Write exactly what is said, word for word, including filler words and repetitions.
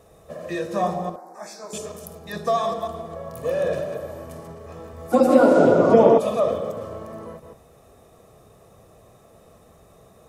يا طعم عشرة يا طعم يا